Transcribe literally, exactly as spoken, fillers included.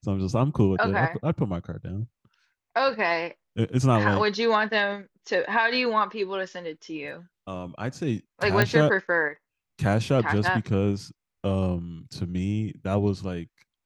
So I'm just, I'm cool with okay. that. I, I put my card down. Okay. It, it's not how like, would you want them to, how do you want people to send it to you? Um, I'd say like, what's your preferred? Cash App, just App? because um, to me, that was like